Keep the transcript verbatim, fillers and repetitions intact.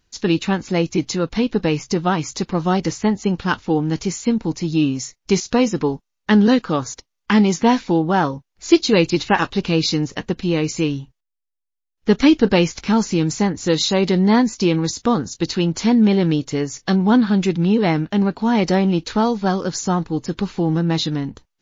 successfully translated to a paper-based device to provide a sensing platform that is simple to use, disposable, and low cost, and is therefore well situated for applications at the P O C. The paper-based calcium sensor showed a Nernstian response between ten millimeters and one hundred millimeters and required only twelve milliliters of sample to perform a measurement.